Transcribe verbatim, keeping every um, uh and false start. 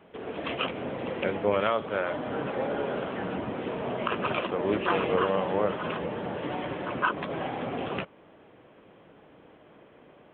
That's going outside. Solution for the wrong work.